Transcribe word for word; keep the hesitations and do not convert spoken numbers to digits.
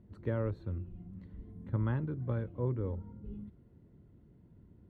garrison, commanded by Odo.